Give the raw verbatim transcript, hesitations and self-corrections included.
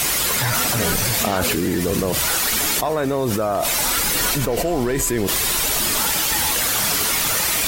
Actually, we don't know. All I know is that the whole racing